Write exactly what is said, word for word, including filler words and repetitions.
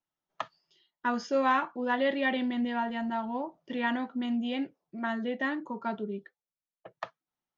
Auzoa udalerriaren mendebaldean dago, Trianoko mendien maldetan kokaturik.